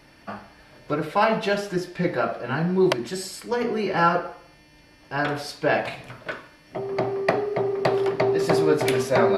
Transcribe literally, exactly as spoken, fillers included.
But if I adjust this pickup and I move it just slightly out, out of spec, this is what it's going to sound like.